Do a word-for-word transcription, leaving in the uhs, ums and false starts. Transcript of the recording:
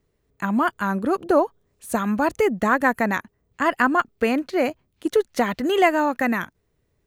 ᱟᱢᱟᱜ ᱟᱸᱜᱨᱚᱯ ᱫᱚ ᱥᱟᱢᱵᱟᱨ ᱛᱮ ᱫᱟᱜ ᱟᱠᱟᱱᱟ ᱟᱨ ᱟᱢᱟᱜ ᱯᱮᱱᱴ ᱨᱮ ᱠᱤᱪᱷᱩ ᱪᱟᱹᱴᱱᱤ ᱞᱟᱜᱟᱣ ᱟᱠᱟᱱᱟ ᱾